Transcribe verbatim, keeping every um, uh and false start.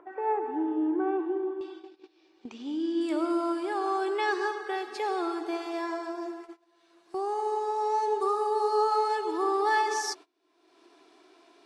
धियो यो नः प्रचोदयात् ॐ भूर्भुवः